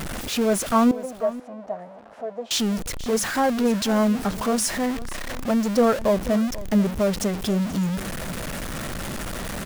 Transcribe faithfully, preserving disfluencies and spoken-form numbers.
She was almost just in time, for the sheet was hardly drawn across her when the door opened and the porter came in.